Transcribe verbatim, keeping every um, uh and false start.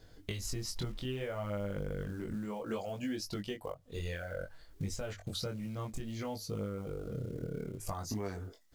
et c'est stocké, euh, le, le, le rendu est stocké quoi. Et euh, mais ça, je trouve ça d'une intelligence, enfin, euh, ouais.